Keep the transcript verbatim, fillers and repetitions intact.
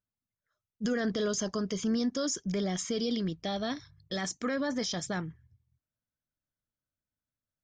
Durante los acontecimientos de la serie limitada "Las pruebas de Shazam!